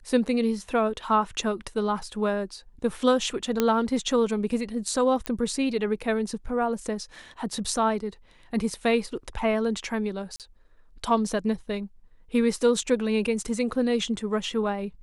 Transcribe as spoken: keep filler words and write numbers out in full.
Something in his throat half-choked the last words. The flush which had alarmed his children because it had so often preceded a recurrence of paralysis had subsided, and his face looked pale and tremulous. Tom said nothing. He was still struggling against his inclination to rush away.